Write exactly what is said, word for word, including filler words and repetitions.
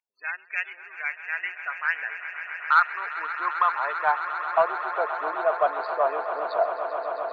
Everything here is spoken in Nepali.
जानकारीहरू राख्नाले तपाईलाई आफ्नो उद्योगमा भएका अरूसित जोडिन पर्ने सहयोग हुन्छ।